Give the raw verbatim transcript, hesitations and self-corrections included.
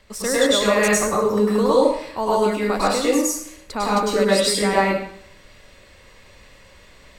Search, don't ask Uncle Google all of your questions. Talk to a registered dietitian.